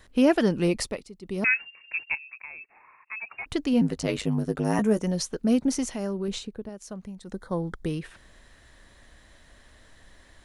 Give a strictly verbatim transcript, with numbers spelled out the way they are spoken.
He evidently expected to be accepted the invitation with a glad readiness that made Missus Hale wish she could add something to the cold beef.